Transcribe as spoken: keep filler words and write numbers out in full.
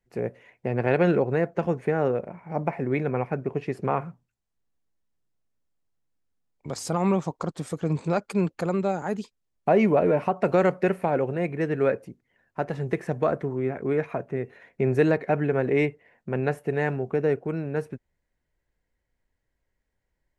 ت- يعني غالبا الاغنيه بتاخد فيها حبه حلوين لما الواحد بيخش يسمعها. بس انا عمري ما فكرت في فكره، انت متاكد ان الكلام ده عادي؟ ايوه ايوه، حتى جرب ترفع الاغنيه الجديده دلوقتي، حتى عشان تكسب وقت وي- ويلحق ت- ينزل لك قبل ما الايه، ما الناس تنام وكده، يكون الناس